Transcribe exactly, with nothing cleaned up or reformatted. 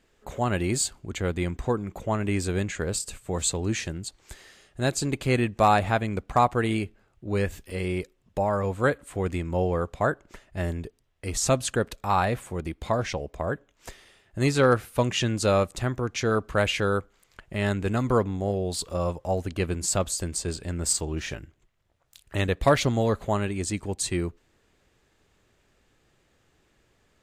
quantities, which are the important quantities of interest for solutions. And that's indicated by having the property with a bar over it for the molar part and a subscript I for the partial part. And these are functions of temperature, pressure, and the number of moles of all the given substances in the solution. And a partial molar quantity is equal to